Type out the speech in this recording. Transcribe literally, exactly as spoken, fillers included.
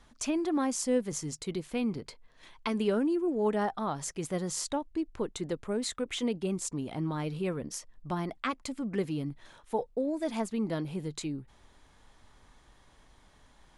tender my services to defend it, and the only reward I ask is that a stop be put to the proscription against me and my adherents by an act of oblivion for all that has been done hitherto.